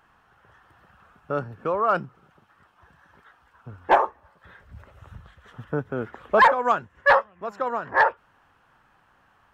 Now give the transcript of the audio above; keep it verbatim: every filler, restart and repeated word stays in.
Uh, go run. Let's go run. Let's go run.